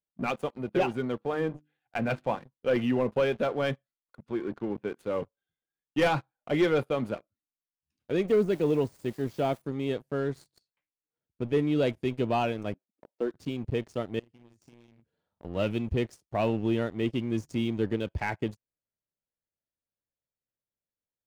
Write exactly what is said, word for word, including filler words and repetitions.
not something that, that yeah. was in their plans, and that's fine. Like, you want to play it that way, completely cool with it. So, yeah, I give it a thumbs up. I think there was, like, a little sticker shock for me at first, but then you, like, think about it, and, like, thirteen picks aren't making this team. eleven picks probably aren't making this team. They're going to package